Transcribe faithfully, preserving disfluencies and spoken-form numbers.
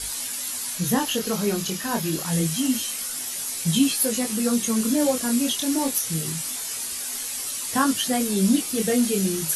Zawsze trochę ją ciekawił, ale dziś, dziś coś jakby ją ciągnęło tam jeszcze mocniej. Tam przynajmniej nikt nie będzie mi nic